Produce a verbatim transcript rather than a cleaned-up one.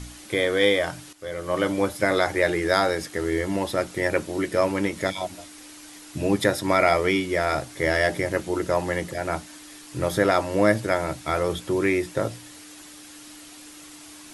que vea, pero no le muestran las realidades que vivimos aquí en República Dominicana. Muchas maravillas que hay aquí en República Dominicana no se las muestran a los turistas